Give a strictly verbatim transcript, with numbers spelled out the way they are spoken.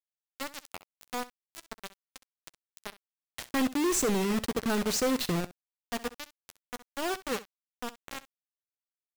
and listening to the conversation.